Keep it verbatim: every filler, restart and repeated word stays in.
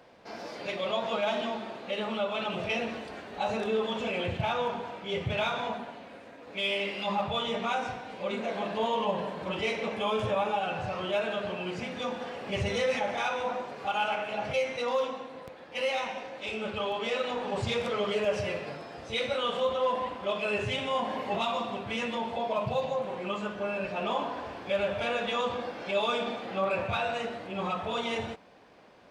Te conozco de años, eres una buena mujer, has servido mucho en el Estado y esperamos que nos apoyes más ahorita con todos los proyectos que hoy se van a desarrollar en nuestro municipio, que se lleven a cabo para que la gente hoy crea en nuestro gobierno como siempre lo viene haciendo. Siempre nosotros lo que decimos lo vamos cumpliendo poco a poco, porque no se puede de jalón, pero espero Dios que hoy nos respalde y nos apoye.